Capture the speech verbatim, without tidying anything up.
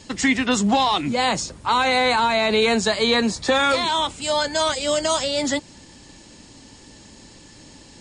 treated as one. Yes, I A I N Ians are Ians too. Get off, you're not, you're not Ians and...